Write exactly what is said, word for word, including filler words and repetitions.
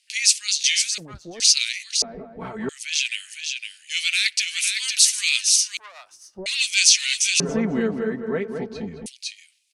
Peace for us Jews across your site. Wow, you're a visionary, visionary. You have an active, an active for us. For us. For all of this, you're existing. See, we are very grateful to you.